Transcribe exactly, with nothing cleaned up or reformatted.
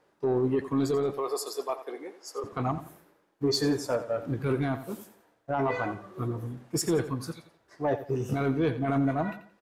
तो ये खुलने से पहले थोड़ा सा सर से बात करेंगे। सर आपका नाम? विश्वजीत सर। घर गए आपका? रांगापानी। रांगापानी। किसके लिए फ़ोन सर? वाइफ के लिए। मैडम जी, मैडम का नाम?